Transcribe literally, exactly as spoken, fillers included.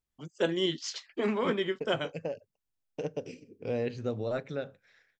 ما تستنيش. المهم إني جبتها. ماشي، طب واكله؟